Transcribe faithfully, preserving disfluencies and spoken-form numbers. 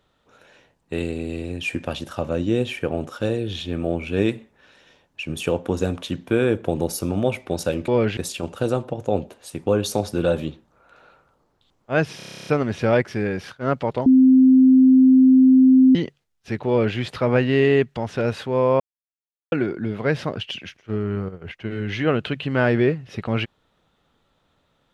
Et je suis parti travailler, je suis rentré, j'ai mangé, je me suis reposé un petit peu et pendant ce moment, je pense à une Ouais, je- question très importante. C'est quoi le sens de la vie? ouais, c'est ça, non, mais c'est vrai que c'est c'est très important. C'est quoi? Juste travailler, penser à soi. Le, le vrai sens, je te, je te- je te jure, le truc qui m'est arrivé, c'est quand j'ai